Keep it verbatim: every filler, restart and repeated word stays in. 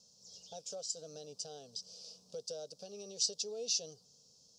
I've trusted him many times. But uh, depending on your situation,